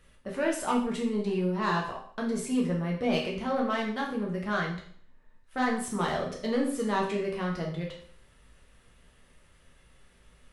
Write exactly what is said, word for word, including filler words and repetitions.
The first opportunity you have, undeceive him, I beg, and tell him I am nothing of the kind." Franz smiled. An instant after the Count entered.